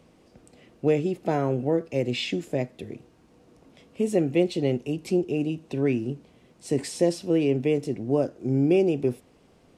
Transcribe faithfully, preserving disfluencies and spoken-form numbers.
where he found work at a shoe factory. His invention in eighteen eighty-three successfully invented what many before